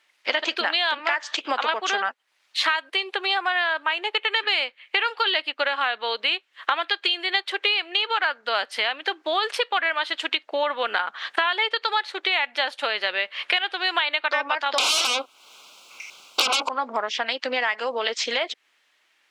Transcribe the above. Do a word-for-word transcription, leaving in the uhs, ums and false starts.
এটা ঠিক না, তুমি কাজ ঠিক মতো করছো না। সাত দিন তুমি আমার মাইনে কেটে নেবে, এরকম করলে কি করে হয় বৌদি? আমার তো তিন দিনের ছুটি এমনিই বরাদ্দ আছে, আমি তো বলছি পরের মাসে ছুটি করব না, তাহলেই তো তোমার ছুটি অ্যাডজাস্ট হয়ে যাবে। কেন তুমি মাইনে কাটার কথা বলছো? তোমার কোনো ভরসা নেই, তুমি এর আগেও বলেছিলে